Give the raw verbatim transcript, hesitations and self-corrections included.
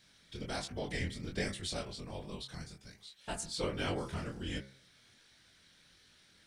to the basketball games and the dance recitals and all of those kinds of things. That's so now we're kind of re